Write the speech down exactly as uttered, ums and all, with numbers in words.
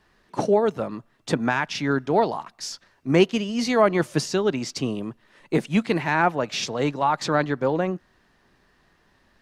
core them to match your door locks. Make it easier on your facilities team. If you can have like Schlage locks around your building,